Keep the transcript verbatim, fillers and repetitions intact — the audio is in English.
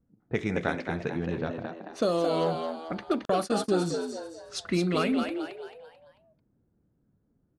picking the countries that you ended up at? So I think the process was streamlined.